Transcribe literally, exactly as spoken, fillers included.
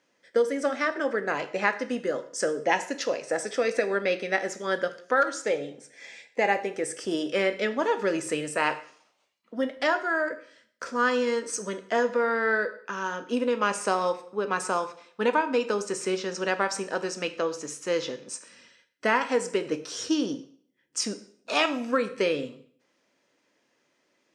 Those things don't happen overnight. They have to be built. So that's the choice. That's the choice that we're making. That is one of the first things that I think is key. And, and what I've really seen is that whenever clients, whenever, um, even in myself, with myself, whenever I've made those decisions, whenever I've seen others make those decisions, that has been the key to everything